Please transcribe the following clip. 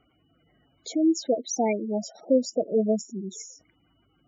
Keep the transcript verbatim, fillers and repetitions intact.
Chen's website was hosted overseas.